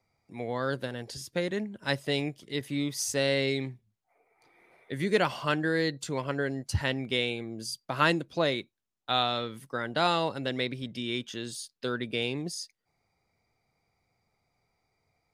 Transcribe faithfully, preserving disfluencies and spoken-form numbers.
more than anticipated. I think if you say, if you get one hundred to one hundred ten games behind the plate of Grandal, and then maybe he D Hs thirty games,